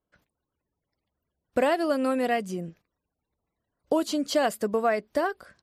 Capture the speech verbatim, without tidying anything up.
Правило номер один. Очень часто бывает так,